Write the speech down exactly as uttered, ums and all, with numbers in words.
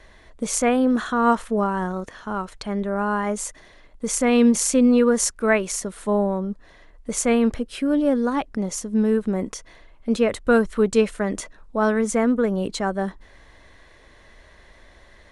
the same half-wild, half-tender eyes, the same sinuous grace of form, the same peculiar lightness of movement, and yet both were different while resembling each other.